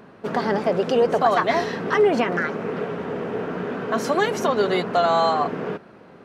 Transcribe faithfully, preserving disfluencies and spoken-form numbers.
一回話ができるとかさ、ね、あるじゃない。あ、そのエピソードで言ったら